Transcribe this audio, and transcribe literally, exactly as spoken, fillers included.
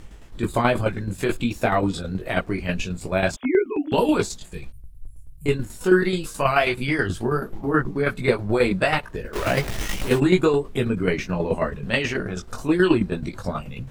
to five hundred fifty thousand apprehensions last year, the lowest figure in thirty-five years. We're, we're, we have to get way back there, right? Illegal immigration, although hard to measure, has clearly been declining.